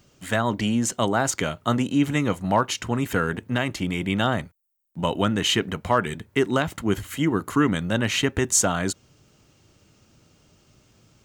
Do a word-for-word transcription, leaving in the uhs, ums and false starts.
Valdez, Alaska, on the evening of March twenty-third, nineteen eighty-nine. But when the ship departed, it left with fewer crewmen than a ship its size